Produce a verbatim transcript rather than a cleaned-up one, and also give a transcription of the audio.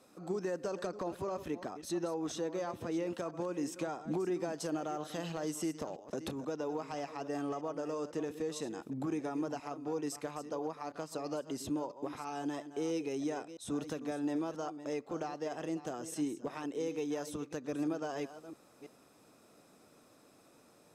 guud ee dalka Koonfur Afrika sida uu sheegay afhayeenka booliska guriga General Khehraysito tuugada waxay xadeen laba dhalo oo telefishin guriga madaxa booliska hadda waxa ka socda dhismo waxaana eegaya suurtagalnimada ay ku dhacday arintaasi waxaan eegaya suurtagalnimada ay